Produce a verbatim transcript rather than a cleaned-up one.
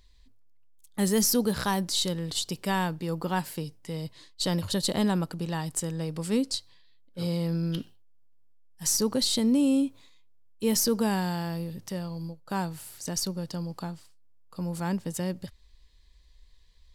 אז זה סוג אחד של שתיקה ביוגרפית, שאני חושבת שאין לה מקבילה אצל ליבוביץ'. הסוג השני, היא הסוג היותר מורכב, זה הסוג היותר מורכב, כמובן, וזה